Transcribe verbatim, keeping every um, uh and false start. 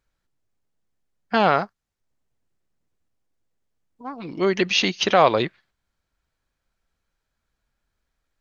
Ha, öyle bir şey kiralayıp